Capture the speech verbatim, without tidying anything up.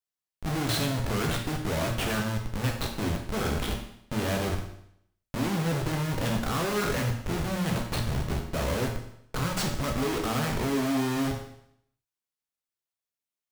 Using first his watch and next his purse, he added, "We have been an hour and thirty minutes with this fellow, consequently I owe you..."